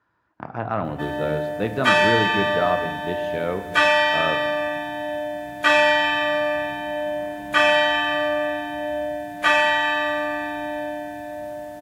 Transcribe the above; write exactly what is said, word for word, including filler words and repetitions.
I, I don't want to lose those. They've done a really good job in this show of